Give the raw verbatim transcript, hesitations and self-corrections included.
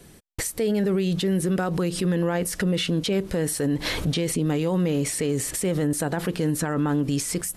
Staying in the region, Zimbabwe Human Rights Commission chairperson Jesse Mayome says seven South Africans are among the sixty